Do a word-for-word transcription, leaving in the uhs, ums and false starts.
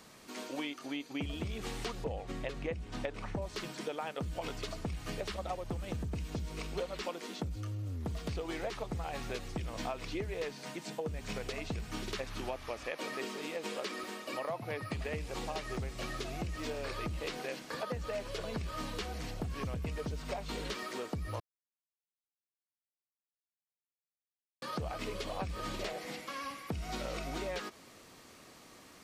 we, we, we leave football and get and cross into the line of politics. That's not our domain. We are not politicians. So we recognize that, you know, Algeria has its own explanation as to what was happening. They say yes, but Morocco has been there in the past. They went to Tunisia, they came there. But that's the explanation. You know, in the discussions with. So I think for us, uh, we have